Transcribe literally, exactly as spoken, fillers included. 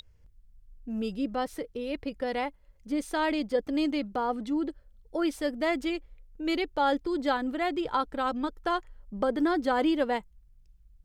मिगी बस्स एह् फिकर ऐ जे साढ़े जतनें दे बावजूद होई सकदा ऐ जे मेरे पालतू जानवरै दी आक्रामकता बधना जारी र'वै।